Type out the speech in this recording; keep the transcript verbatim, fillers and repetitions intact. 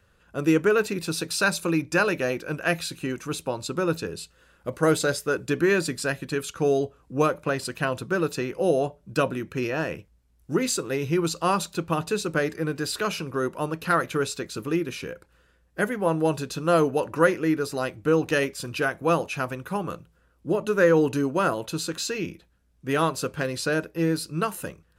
and the ability to successfully delegate and execute responsibilities, a process that De Beers executives call workplace accountability, or W P A. Recently, he was asked to participate in a discussion group on the characteristics of leadership. Everyone wanted to know what great leaders like Bill Gates and Jack Welch have in common. What do they all do well to succeed? The answer, Penny said, is nothing.